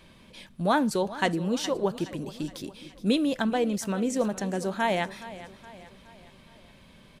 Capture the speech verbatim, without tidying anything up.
mwanzo hadi mwisho wa kipindi hiki. Mimi ambaye ni msimamizi wa matangazo haya